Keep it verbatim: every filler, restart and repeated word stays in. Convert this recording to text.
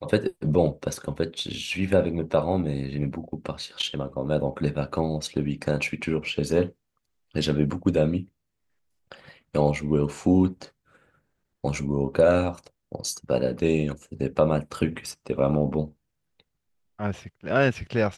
En fait, bon, parce qu'en fait, je je vivais avec mes parents, mais j'aimais beaucoup partir chez ma grand-mère. Donc, les vacances, le week-end, je suis toujours chez elle. Et j'avais beaucoup d'amis. Et on jouait au foot, on jouait aux cartes, on se baladait, on faisait pas mal de trucs. C'était vraiment bon. Ah, c'est clair, ouais, c'est clair.